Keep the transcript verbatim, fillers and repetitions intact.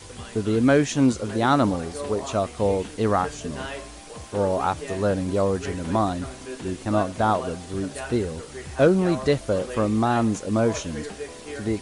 So the emotions of the animals, which are called irrational, for after learning the origin of mind, we cannot doubt that brutes feel, only differ from man's emotions to the